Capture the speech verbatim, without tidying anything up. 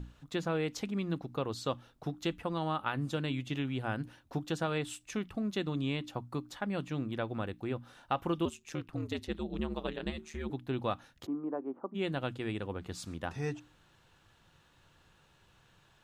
국제사회의 책임 있는 국가로서 국제 평화와 안전의 유지를 위한 국제사회 수출 통제 논의에 적극 참여 중이라고 말했고요. 앞으로도 수출 통제 제도 운영과 관련해 주요국들과 긴밀하게 협의해 나갈 계획이라고 밝혔습니다. 대...